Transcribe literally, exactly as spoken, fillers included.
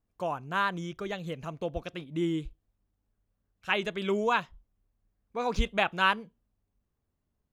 ก่อนหน้านี้ก็ยังเห็นทำตัวปกติดีใครจะไปรู้อะว่าเขาคิดแบบนั้น